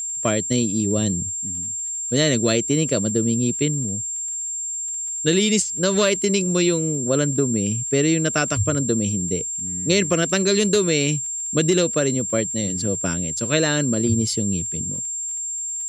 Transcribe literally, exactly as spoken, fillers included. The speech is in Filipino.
part na iiwan. Mm-hmm. Kunya, nag-whitening ka, madumi ngipin mo. Nalinis, na-whitening mo yung walang dumi, pero yung natatakpan ng dumi, hindi. Mm-hmm. Ngayon, pag natanggal yung dumi, madilaw pa rin yung part na yun. So, pangit. So, kailangan malinis yung ngipin mo.